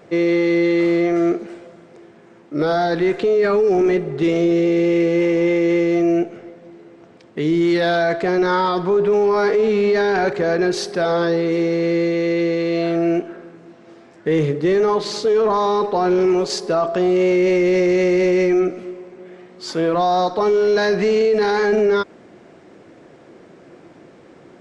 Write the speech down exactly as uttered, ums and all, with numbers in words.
مالك يوم الدين إياك نعبد وإياك نستعين اهدنا الصراط المستقيم صراط الذين أنعمت